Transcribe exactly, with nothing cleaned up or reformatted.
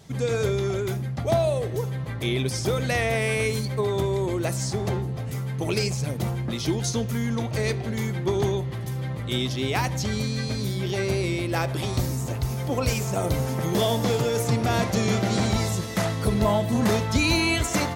De... Wow! Et le soleil au lasso. Pour les hommes, les jours sont plus longs et plus beaux. Et j'ai attiré la brise. Pour les hommes, vous rendre heureux, c'est ma devise. Comment vous le dire, c'est